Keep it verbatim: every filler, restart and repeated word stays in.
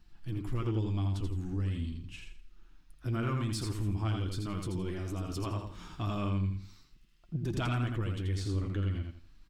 an incredible amount of range. And I don't mean sort of from high note to note, although he has that as well. Um, the dynamic range, I guess, is what I'm going at.